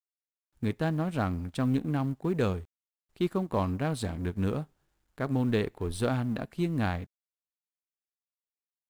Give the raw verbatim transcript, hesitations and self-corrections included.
Người ta nói rằng trong những năm cuối đời, khi không còn rao giảng được nữa, các môn đệ của Gioan đã khiêng Ngài